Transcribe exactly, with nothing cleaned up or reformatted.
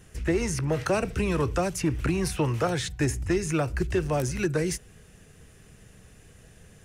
testezi măcar prin rotație, prin sondaj, testezi la câteva zile, dar este